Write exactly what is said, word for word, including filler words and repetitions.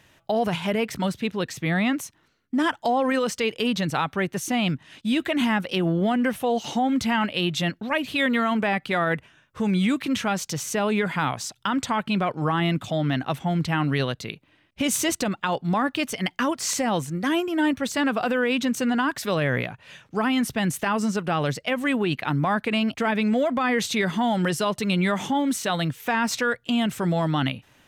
all the headaches most people experience? Not all real estate agents operate the same. You can have a wonderful hometown agent right here in your own backyard whom you can trust to sell your house. I'm talking about Ryan Coleman of Hometown Realty. His system outmarkets and outsells ninety-nine percent of other agents in the Knoxville area. Ryan spends thousands of dollars every week on marketing, driving more buyers to your home, resulting in your home selling faster and for more money.